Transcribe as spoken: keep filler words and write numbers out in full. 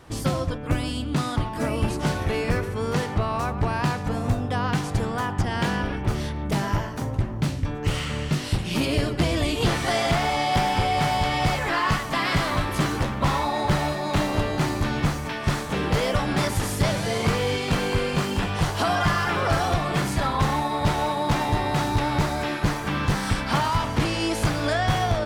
So the green money grows, barefoot, barbed wire, boondocks till I die, die. Hillbilly hippie, right down to the bone. Little Mississippi, whole lot of rolling stone. All peace and love